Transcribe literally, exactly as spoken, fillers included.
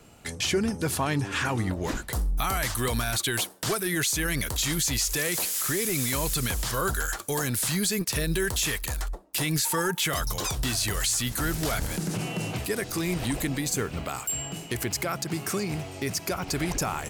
shouldn't define how you work. All right, Grill Masters, whether you're searing a juicy steak, creating the ultimate burger, or infusing tender chicken, Kingsford Charcoal is your secret weapon. Get a clean you can be certain about. If it's got to be clean, it's got to be Tide.